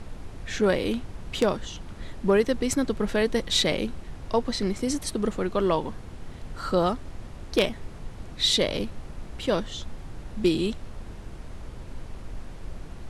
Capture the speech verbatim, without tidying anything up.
Shui, ποιος. Μπορείτε επίσης να το προφέρετε shay, όπως συνηθίζεται στον προφορικό λόγο. Χ και shay, ποιος. B